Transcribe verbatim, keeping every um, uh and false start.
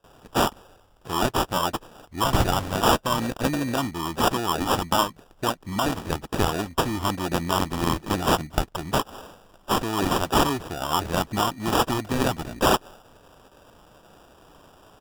I thought, look up on any number of stories about what might have killed two hundred ninety-eight innocent victims. Stories that so far have not withstood the evidence.